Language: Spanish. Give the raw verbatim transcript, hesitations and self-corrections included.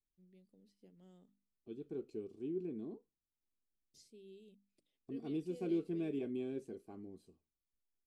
bien cómo se llamaba. Oye, pero qué horrible, ¿no? Sí, A, pero a mí mira eso que es algo de, que me de- daría miedo de ser famoso.